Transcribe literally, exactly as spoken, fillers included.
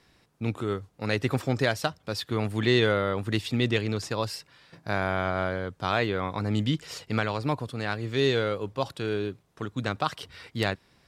Donc euh, on a été confronté à ça parce qu'on voulait, euh, on voulait filmer des rhinocéros, euh, pareil, en, en Namibie. Et malheureusement, quand on est arrivé euh, aux portes, euh, pour le coup, d'un parc, il y a